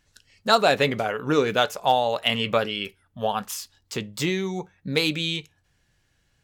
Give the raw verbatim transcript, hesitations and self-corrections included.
Now that I think about it, really, that's all anybody wants to do. Maybe